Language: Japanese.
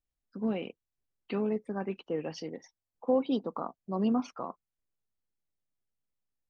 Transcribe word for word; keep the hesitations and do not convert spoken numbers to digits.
すごい行列ができてるらしいです。コーヒーとか飲みますか？